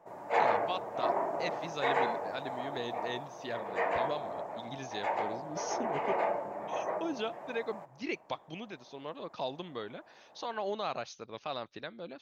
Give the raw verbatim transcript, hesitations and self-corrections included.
What the F is alüminyum and C M, tamam mı? İngilizce yapıyoruz biz. Hoca direkt direkt bak bunu dedi, sonra kaldım böyle. Sonra onu araştırdı falan filan böyle.